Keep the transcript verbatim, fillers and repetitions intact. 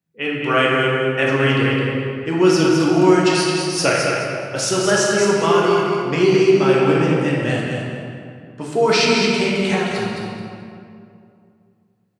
In brighter every day, it was a gorgeous sight, a celestial body made by women and men, before she became captain.